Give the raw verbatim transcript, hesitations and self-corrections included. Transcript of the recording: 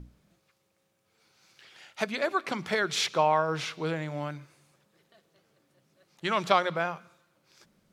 Have you ever compared scars with anyone? You know what I'm talking about?